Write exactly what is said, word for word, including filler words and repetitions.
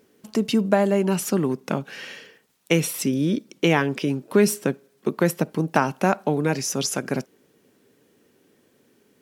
più bella in assoluto. E sì, e anche in questo, questa puntata ho una risorsa gratuita.